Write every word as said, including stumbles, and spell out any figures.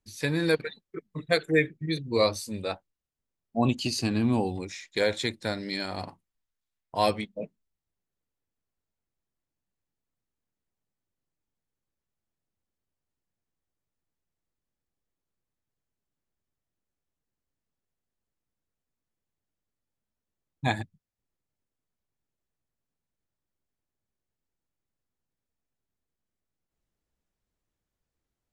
Seninle beraber ortak zevkimiz bu aslında. on iki sene mi olmuş? Gerçekten mi ya? Abi